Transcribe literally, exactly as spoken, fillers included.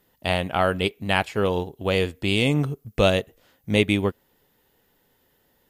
and our na- natural way of being, but maybe we're